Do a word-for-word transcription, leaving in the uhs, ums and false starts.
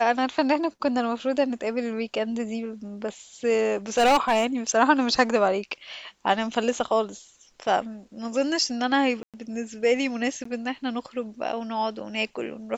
انا عارفه ان احنا كنا المفروض هنتقابل الويك اند دي، بس بصراحه يعني بصراحه انا مش هكدب عليك، انا مفلسه خالص، فما اظنش ان انا هيبقى بالنسبه لي مناسب ان احنا نخرج بقى ونقعد وناكل ونروح